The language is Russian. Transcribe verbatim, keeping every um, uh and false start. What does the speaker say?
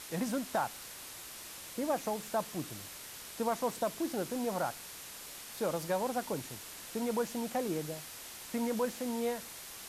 Результат. Ты вошел в штаб Путина. Ты вошел в штаб Путина, ты мне враг. Все, разговор закончен. Ты мне больше не коллега. Ты мне больше не